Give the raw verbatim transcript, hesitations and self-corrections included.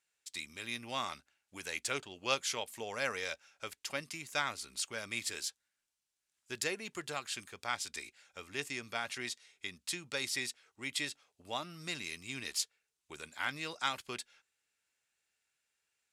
sixty million yuan, with a total workshop floor area of twenty thousand square meters. The daily production capacity of lithium batteries in two bases reaches one million units, with an annual output